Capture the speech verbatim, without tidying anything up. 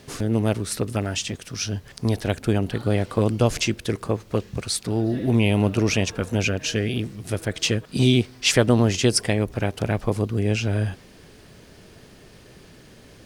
numeru sto dwanaście, którzy nie traktują tego jako dowcip, tylko po prostu umieją odróżniać pewne rzeczy i w efekcie i świadomość dziecka i operatora powoduje, że